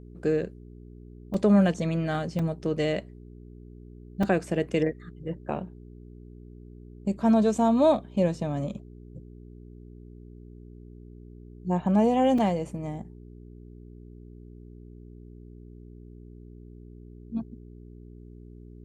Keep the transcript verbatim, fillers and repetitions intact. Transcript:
僕お友達みんな地元で仲良くされてる感じですか？で、彼女さんも広島に。いや、離れられないですね。